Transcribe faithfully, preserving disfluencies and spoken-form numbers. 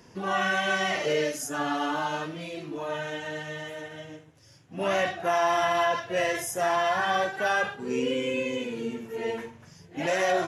Moi et amis moi, moi pas ça qu'à priver.